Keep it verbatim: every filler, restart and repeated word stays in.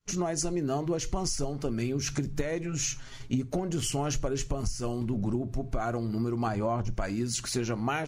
continuar examinando a expansão também, os critérios e condições para a expansão do grupo para um número maior de países, que seja mais